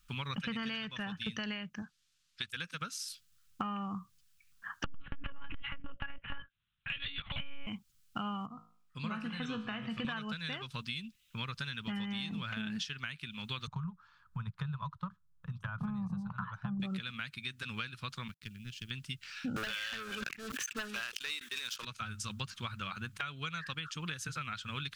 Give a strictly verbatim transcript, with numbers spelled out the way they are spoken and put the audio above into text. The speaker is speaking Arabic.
في مرة في تانية ثلاثة في ثلاثة في ثلاثة بس اه طب بعد الحزمة بتاعتها علي حب اه في مرة تانية الحزمة بتاعتها كده على الواتساب نبقى فاضيين في مرة تانية نبقى فاضيين وهشير معاكي الموضوع ده كله ونتكلم اكتر. انت عارفاني اساسا انا بحب الكلام معاكي جدا وبقالي فتره ما اتكلمناش يا بنتي. هتلاقي الدنيا ان شاء الله اتظبطت واحده واحده. انت وانا طبيعه شغلي اساسا عشان اقول لك